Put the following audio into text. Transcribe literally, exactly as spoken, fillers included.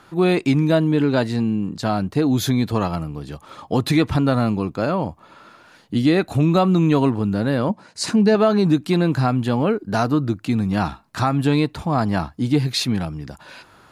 최고의 인간미를 가진 자한테 우승이 돌아가는 거죠. 어떻게 판단하는 걸까요? 이게 공감 능력을 본다네요. 상대방이 느끼는 감정을 나도 느끼느냐, 감정이 통하냐, 이게 핵심이랍니다.